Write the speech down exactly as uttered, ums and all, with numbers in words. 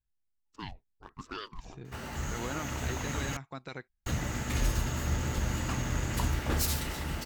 Sí. Pero bueno, ahí tengo ya unas cuantas